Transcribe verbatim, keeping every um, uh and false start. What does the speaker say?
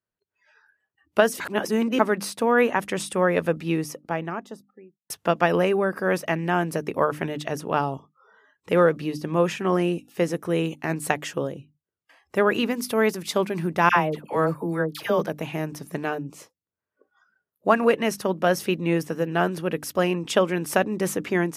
BuzzFeed covered story after story of abuse by not just priests, but by lay workers and nuns at the orphanage as well. They were abused emotionally, physically, and sexually. There were even stories of children who died or who were killed at the hands of the nuns. One witness told BuzzFeed News that the nuns would explain children's sudden disappearance